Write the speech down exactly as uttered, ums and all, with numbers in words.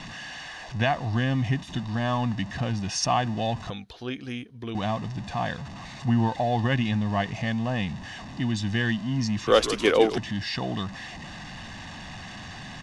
that rim hits the ground because the sidewall completely blew out of the tire. We were already in the right-hand lane. It was very easy for us to get over to his shoulder.